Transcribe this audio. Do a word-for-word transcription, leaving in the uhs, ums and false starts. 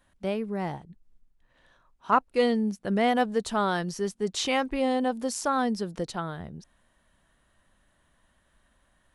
They read, Hopkins, the man of the times, is the champion of the signs of the times.